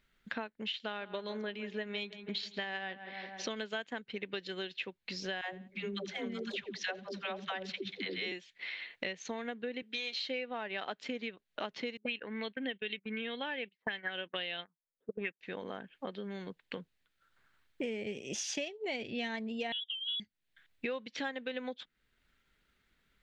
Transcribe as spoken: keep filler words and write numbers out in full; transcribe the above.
Kalkmışlar, balonları izlemeye gitmişler. Sonra zaten peri bacaları çok güzel. Gün batımında da çok güzel fotoğraflar çekiliriz. Eee, sonra böyle bir şey var ya, Atari Atari değil, onun adı ne? Böyle biniyorlar ya bir tane arabaya. Tur yapıyorlar. Adını unuttum. Ee, şey mi yani yer Yo, bir tane böyle motor